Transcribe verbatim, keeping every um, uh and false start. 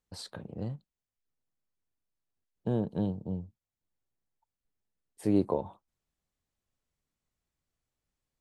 確かにね。うんうんうん。次行こう。